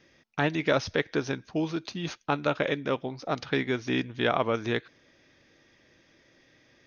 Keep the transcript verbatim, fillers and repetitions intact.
Einige Aspekte sind positiv, andere Änderungsanträge sehen wir aber sehr kritisch.